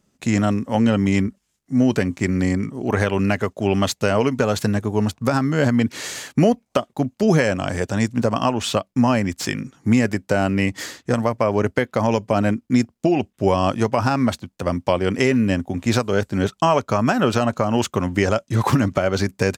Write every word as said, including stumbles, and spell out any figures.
Kiinan ongelmiin muutenkin niin urheilun näkökulmasta ja olympialaisten näkökulmasta vähän myöhemmin. Mutta kun puheenaiheita, niitä mitä mä alussa mainitsin, mietitään, niin Jan Vapaavuori, Pekka Holopainen, niitä pulppuaa jopa hämmästyttävän paljon ennen kuin kisat on ehtinyt edes alkaa. Mä en olisi ainakaan uskonut vielä jokunen päivä sitten, että